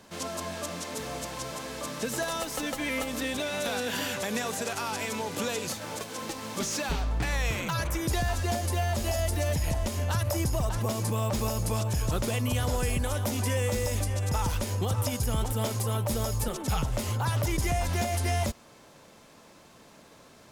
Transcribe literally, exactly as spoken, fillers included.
And L to the I am on place. What's up? Hey. Ati de de de de de. Ati ba ba ba ba ba. Ọ̀gbẹ́ni àwọn iná ti dé. Ah, wọ́n ti tàn tàn tàn tàn tàn. Ati de de de.